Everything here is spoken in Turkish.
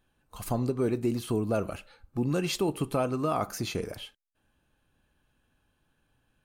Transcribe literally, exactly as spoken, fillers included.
Kafamda böyle deli sorular var. Bunlar işte o tutarlılığa aksi şeyler.